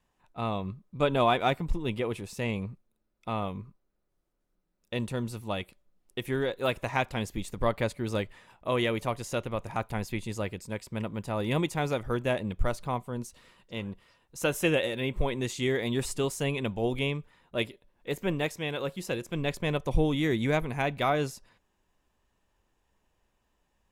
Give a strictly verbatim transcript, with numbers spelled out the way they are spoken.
Um, but no, I, I completely get what you're saying. Um, in terms of like, if you're like the halftime speech, the broadcast crew is like, oh yeah, we talked to Seth about the halftime speech. He's like, it's next man up mentality. You know how many times I've heard that in the press conference, and Seth say that at any point in this year, and you're still saying it in a bowl game? Like, it's been next man up, like you said, it's been next man up the whole year. You haven't had guys